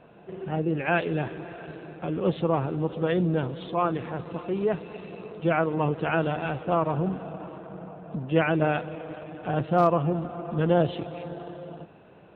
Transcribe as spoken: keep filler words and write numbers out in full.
هذه العائلة الأسرة المطمئنة الصالحة التقية جعل الله تعالى آثارهم جعل آثارهم مناسك